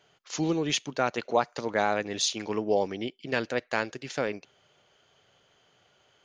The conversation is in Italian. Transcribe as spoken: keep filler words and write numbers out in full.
Furono disputate quattro gare nel singolo uomini in altrettante differenti